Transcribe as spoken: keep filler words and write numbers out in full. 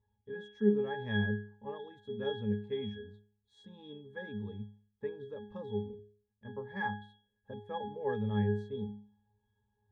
It is true that I had, on at least a dozen occasions, seen, vaguely, things that puzzled me, and perhaps had felt more than I had seen.